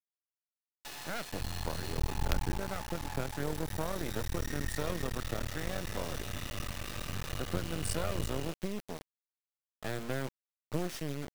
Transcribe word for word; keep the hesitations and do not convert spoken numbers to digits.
They're not putting party over country. They're not putting country over party. They're putting themselves over country and party. They're putting themselves over people. And they're pushing